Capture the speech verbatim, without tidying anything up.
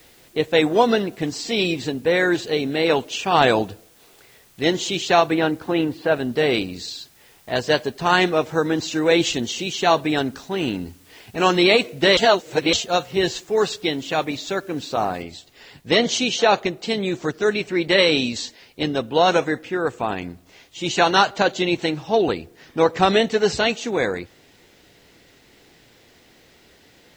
If a woman conceives and bears a male child, then she shall be unclean seven days. As at the time of her menstruation, she shall be unclean. And on the eighth day of his foreskin shall be circumcised. Then she shall continue for thirty-three days in the blood of her purifying. She shall not touch anything holy, nor come into the sanctuary.